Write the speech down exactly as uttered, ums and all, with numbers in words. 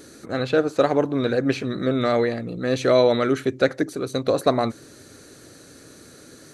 انا شايف الصراحه برضو ان اللعيب مش منه قوي يعني. ماشي اه هو ملوش في التاكتكس، بس انتوا اصلا ما